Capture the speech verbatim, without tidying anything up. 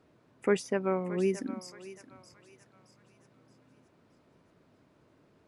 For several reasons.